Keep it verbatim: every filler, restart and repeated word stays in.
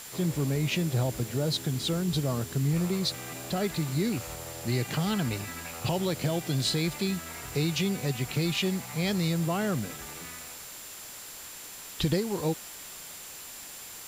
Information to help address concerns in our communities tied to youth, the economy, public health and safety, aging, education, and the environment. Today we're open